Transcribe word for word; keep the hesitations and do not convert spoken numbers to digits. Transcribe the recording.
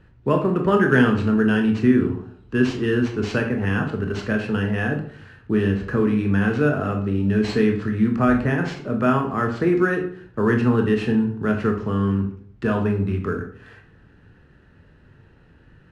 Welcome to Plundergrounds number ninety-two. This is the second half of the discussion I had with Cody Mazza of the No Save For You podcast about our favorite original edition retro clone, Delving Deeper.